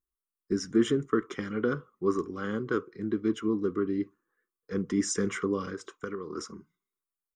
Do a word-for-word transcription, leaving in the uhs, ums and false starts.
His vision for Canada was a land of individual liberty and decentralized federalism.